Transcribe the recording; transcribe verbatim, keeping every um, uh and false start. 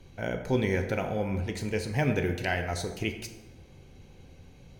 på nyheterna om liksom det som händer i Ukraina, alltså krig,